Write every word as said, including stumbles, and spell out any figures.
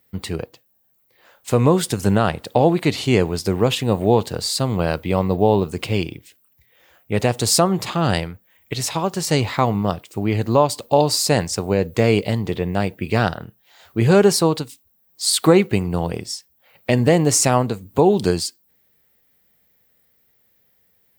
to it. For most of the night, all we could hear was the rushing of water somewhere beyond the wall of the cave. Yet after some time, it is hard to say how much, for we had lost all sense of where day ended and night began. We heard a sort of scraping noise, and then the sound of boulders